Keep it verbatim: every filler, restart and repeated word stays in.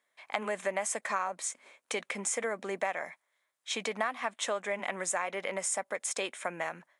and with Vanessa Cobbs, did considerably better. She did not have children and resided in a separate state from them,